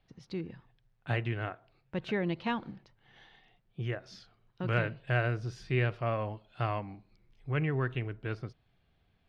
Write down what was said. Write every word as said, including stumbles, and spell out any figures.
do you? I do not. But you're an accountant. Yes. Okay. But as a C F O, um, when you're working with business,